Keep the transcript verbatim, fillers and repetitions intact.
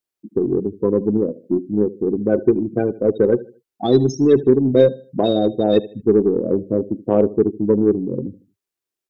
koyuyorum. Sonra bunu yapıyorum, bunu yapıyorum. Derken internette açarak aynısını yapıyorum ve bayağı gayet güzel oluyor. Yani internette tarifleri kullanıyorum yani.